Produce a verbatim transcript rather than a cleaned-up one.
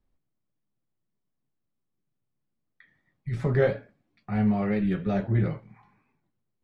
You forget I'm already a Black Widow.